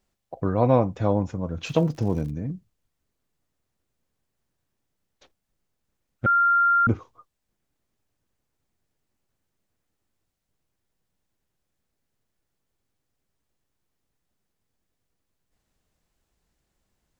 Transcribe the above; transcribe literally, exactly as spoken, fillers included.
곤란한 대학원 생활을 초장부터 보냈네.